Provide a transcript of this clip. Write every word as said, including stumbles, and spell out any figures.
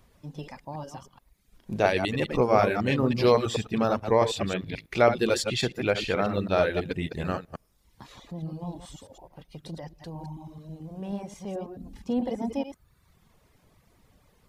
Identica cosa. Dai, vieni a provare almeno un giorno settimana prossima. Il club della schiscia ti lasceranno andare le briglie, no? Non lo so, perché ti ho detto un mese. Tieni presente